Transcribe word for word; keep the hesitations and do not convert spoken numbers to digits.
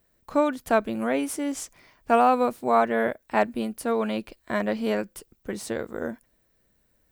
cold-topping races, the love of water had been tonic and a health preserver.